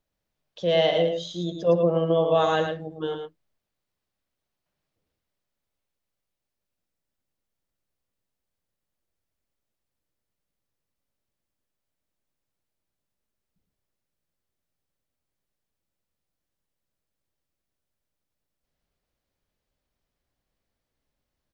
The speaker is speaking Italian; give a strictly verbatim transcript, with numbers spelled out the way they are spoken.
che è uscito con un nuovo album.